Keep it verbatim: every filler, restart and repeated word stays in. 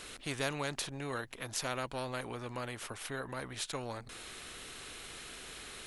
He then went to Newark and sat up all night with the money for fear it might be stolen.